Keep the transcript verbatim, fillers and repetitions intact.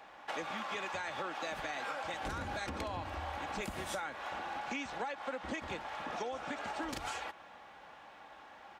if you get a guy hurt that bad. You cannot back off and take your time. He's ripe for the picking. Go and pick the fruit.